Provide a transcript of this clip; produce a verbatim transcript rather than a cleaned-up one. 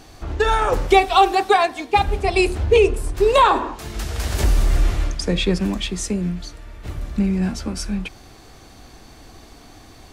No! Get on the ground, you capitalist pigs! No! So she isn't what she seems. Maybe that's what's so interesting.